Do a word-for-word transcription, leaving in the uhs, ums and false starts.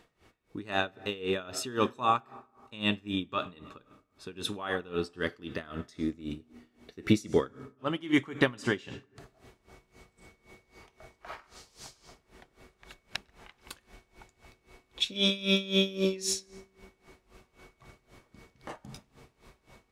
We have a uh, serial clock and the button input. So just wire those directly down to the, to the P C board. Let me give you a quick demonstration. Cheese!